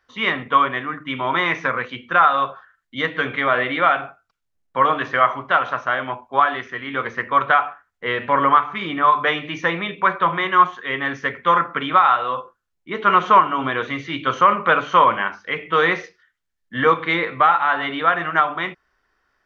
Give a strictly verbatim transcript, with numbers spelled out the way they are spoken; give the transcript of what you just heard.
ciento en el último mes registrado. ¿Y esto en qué va a derivar? ¿Por dónde se va a ajustar? Ya sabemos cuál es el hilo que se corta eh, por lo más fino. veintiséis mil puestos menos en el sector privado. Y esto no son números, insisto, son personas. Esto es lo que va a derivar en un aumento